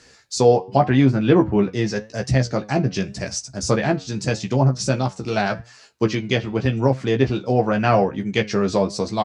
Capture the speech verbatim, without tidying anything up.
So what they're using in Liverpool is a, a test called antigen test. And so the antigen test, you don't have to send off to the lab, but you can get it within roughly a little over an hour. You can get your results. So it's